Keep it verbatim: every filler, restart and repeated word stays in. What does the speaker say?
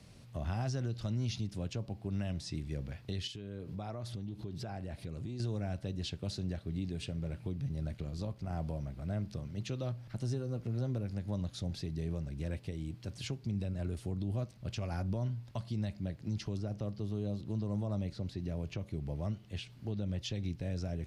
a ház előtt, ha nincs nyitva a csap, akkor nem szívja be. És bár azt mondjuk, hogy zárják el a vízórát, egyesek azt mondják, hogy idős emberek hogy menjenek le az aknába, meg a nem tudom micsoda. Hát azért az embereknek vannak szomszédjai, vannak gyerekei, tehát sok minden előfordulhat a családban. Akinek meg nincs hozzátartozója, azt gondolom valamelyik szomszédjával csak jobban van, és oda megy, segít, elzárja,